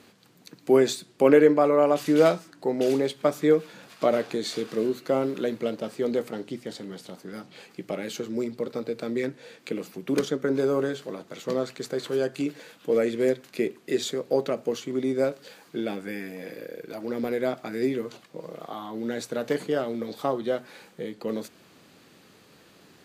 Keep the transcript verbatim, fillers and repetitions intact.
pues poner en valor a la ciudad como un espacio para que se produzcan la implantación de franquicias en nuestra ciudad. Y para eso es muy importante también que los futuros emprendedores o las personas que estáis hoy aquí podáis ver que es otra posibilidad la de, de alguna manera, adheriros a una estrategia, a un know-how ya eh, conocido.